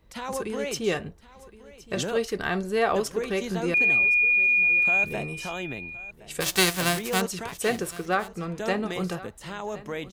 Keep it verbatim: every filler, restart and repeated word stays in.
zu irritieren. Er spricht in einem sehr ausgeprägten Dialekt. Wenn ich, ich verstehe vielleicht zwanzig Prozent des Gesagten und dennoch unter...